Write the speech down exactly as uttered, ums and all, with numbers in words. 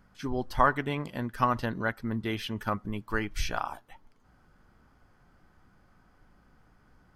visual targeting and content recommendation company Grapeshot.